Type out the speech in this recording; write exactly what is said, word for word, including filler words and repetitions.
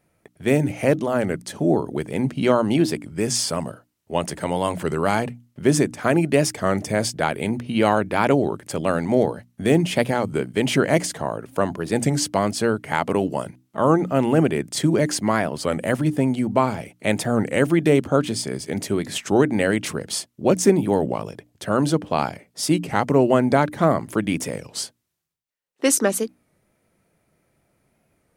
Then headline a tour with N P R Music this summer. Want to come along for the ride? Visit tiny desk contest dot n p r dot org to learn more. Then check out the Venture X card from presenting sponsor Capital One. Earn unlimited two x miles on everything you buy and turn everyday purchases into extraordinary trips. What's in your wallet? Terms apply. See Capital One dot com for details. This message